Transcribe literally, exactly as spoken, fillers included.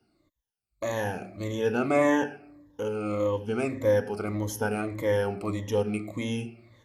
Eh, venire da me, eh, ovviamente potremmo stare anche un po' di giorni qui,